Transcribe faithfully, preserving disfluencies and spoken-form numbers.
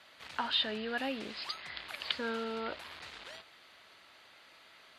I'll show you what I used. So